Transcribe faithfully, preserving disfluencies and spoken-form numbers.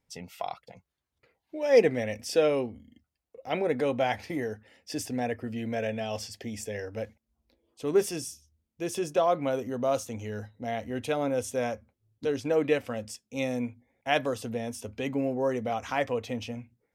It's infarcting. Wait a minute. So I'm going to go back to your systematic review meta-analysis piece there. But so this is this is dogma that you're busting here, Matt. You're telling us that there's no difference in adverse events. The big one we're worried about, hypotension,